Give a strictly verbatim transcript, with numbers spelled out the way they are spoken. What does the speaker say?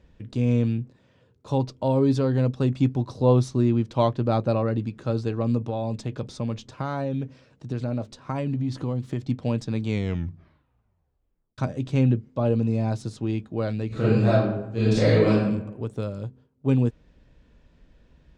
game. Colts always are going to play people closely. We've talked about that already because they run the ball and take up so much time that there's not enough time to be scoring fifty points in a game. It came to bite them in the ass this week when they couldn't have Vinatieri win with a win with